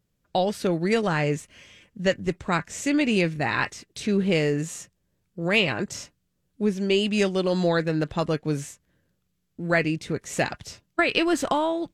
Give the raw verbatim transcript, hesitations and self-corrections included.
also realize that the proximity of that to his rant was maybe a little more than the public was ready to accept. Right. It was all